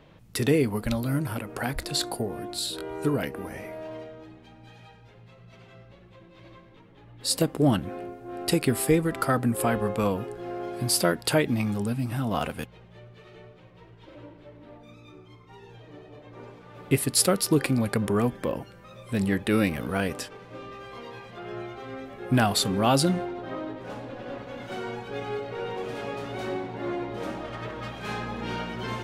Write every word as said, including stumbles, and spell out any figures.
Today we're going to learn how to practice chords the right way. Step one. Take your favorite carbon fiber bow and start tightening the living hell out of it. If it starts looking like a Baroque bow, then you're doing it right. Now some rosin,